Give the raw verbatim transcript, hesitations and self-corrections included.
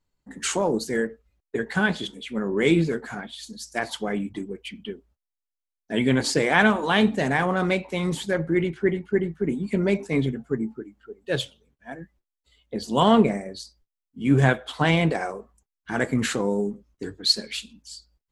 controls their, their consciousness. You want to raise their consciousness. That's why you do what you do. Now you're going to say, I don't like that. I want to make things that are pretty, pretty, pretty, pretty. You can make things that are pretty, pretty, pretty. It doesn't really matter. As long as you have planned out how to control their perceptions.